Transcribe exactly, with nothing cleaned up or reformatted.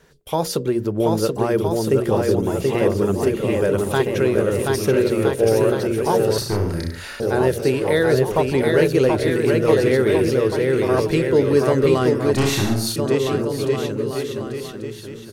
Possibly the one Possibly that I would think of in my head when I'm thinking about a factory or a facility or an office. And if the air is properly regulated in those areas, are people with underlying conditions, conditions, conditions,